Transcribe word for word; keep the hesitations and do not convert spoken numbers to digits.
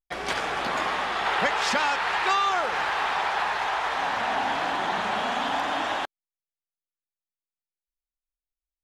Quick shot, score!